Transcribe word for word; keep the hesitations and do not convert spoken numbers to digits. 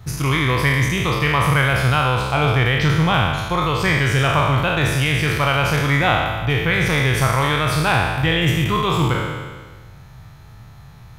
instruidos en distintos temas relacionados a los derechos humanos por docentes de la Facultad de Ciencias para la Seguridad, Defensa y Desarrollo Nacional del Instituto Superior